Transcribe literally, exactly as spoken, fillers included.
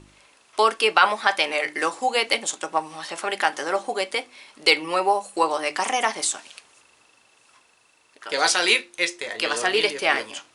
porque vamos a tener los juguetes, nosotros vamos a ser fabricantes de los juguetes del nuevo juego de carreras de Sonic. Que va a salir este año. Que va a salir este año.